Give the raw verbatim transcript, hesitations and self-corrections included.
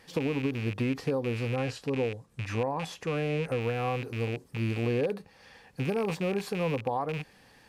Just a little bit of the detail. There's a nice little drawstring around the, the lid. And then I was noticing on the bottom,